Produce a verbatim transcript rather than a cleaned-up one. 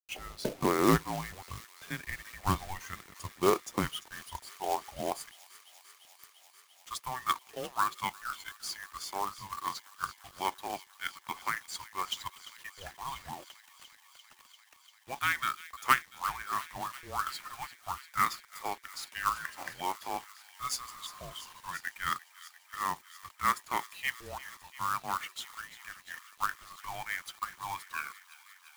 Just diagonally with a ten eighty p resolution and some that type screens on solid glossy. Just knowing that all rest up here so you can see the size of it as compared to the laptop isn't the height, so it matches up to the keyboard really well. One thing that the Titan really has going for it is if you're looking for a desktop experience on a laptop, this is as close as you're going to get. You have a desktop keyboard with a very large screen giving you great visibility and screen real estate.